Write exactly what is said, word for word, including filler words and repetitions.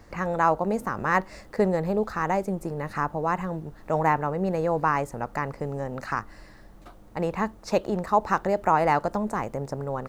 ทางเราก็ไม่สามารถคืนเงินให้ลูกค้าได้จริงๆนะคะเพราะว่าทางโรงแรมเราไม่มีนโยบายสำหรับการคืนเงินค่ะอันนี้ถ้าเช็คอินเข้าพักเรียบร้อยแล้วก็ต้องจ่ายเต็มจำนวน